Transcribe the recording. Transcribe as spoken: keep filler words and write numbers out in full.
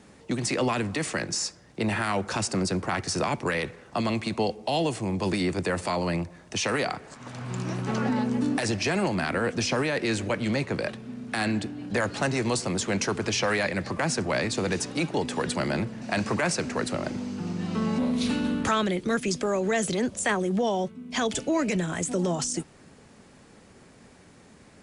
You can see a lot of difference in how customs and practices operate among people, all of whom believe that they're following the Sharia. As a general matter, the Sharia is what you make of it. And there are plenty of Muslims who interpret the Sharia in a progressive way so that it's equal towards women and progressive towards women. Prominent Murfreesboro resident Sally Wall helped organize the lawsuit.